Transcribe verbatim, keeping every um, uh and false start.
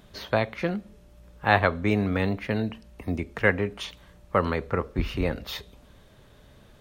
satisfaction, I have been mentioned in the credits for my proficiency.